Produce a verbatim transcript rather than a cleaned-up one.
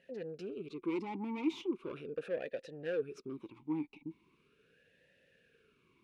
and indeed a great admiration for him before I got to know his method of working.